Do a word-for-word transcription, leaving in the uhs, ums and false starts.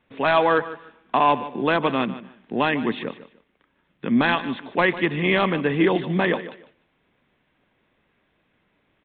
flower of Lebanon languisheth. The mountains quake at him, and the hills melt.